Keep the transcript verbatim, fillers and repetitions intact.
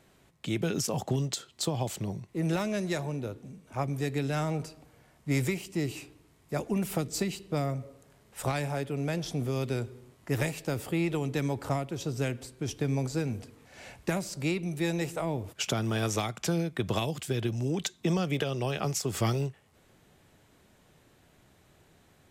gebe es auch Grund zur Hoffnung. In langen Jahrhunderten haben wir gelernt, wie wichtig, ja unverzichtbar Freiheit und Menschenwürde, gerechter Friede und demokratische Selbstbestimmung sind. Das geben wir nicht auf. Steinmeier sagte, gebraucht werde Mut, immer wieder neu anzufangen,